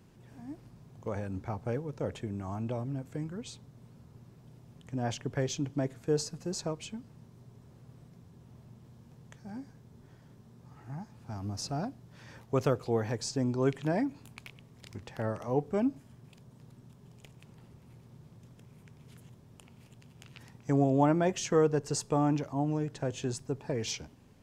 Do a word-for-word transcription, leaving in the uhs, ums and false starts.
Okay. Go ahead and palpate with our two non-dominant fingers. You can ask your patient to make a fist if this helps you. Okay. All right, found my side. With our chlorhexidine gluconate, we tear open. And we'll want to make sure that the sponge only touches the patient.